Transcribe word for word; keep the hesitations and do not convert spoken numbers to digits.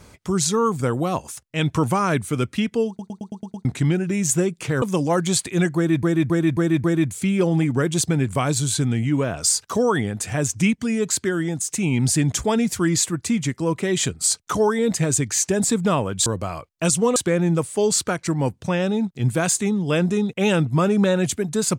preserve their wealth, and provide for the people and communities they care. Of the largest integrated, rated, rated, rated, rated fee-only registered advisors in the U S, Corient has deeply experienced teams in twenty-three strategic locations. Corient has extensive knowledge about, as one spanning the full spectrum of planning, investing, lending, and money management disciplines.